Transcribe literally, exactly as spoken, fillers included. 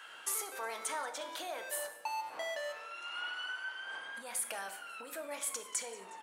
Super intelligent kids. Yes, Gov, we've arrested two.